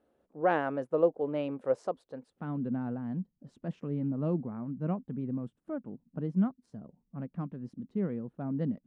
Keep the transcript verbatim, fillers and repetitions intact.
Ram is the local name for a substance found in our land, especially in the low ground, that ought to be the most fertile, but is not so, on account of this material found in it.